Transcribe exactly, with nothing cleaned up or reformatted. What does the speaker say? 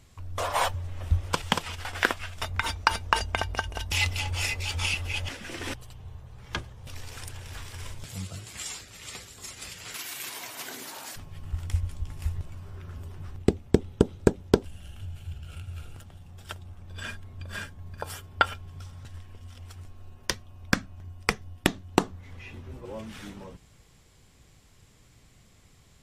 One, two, one.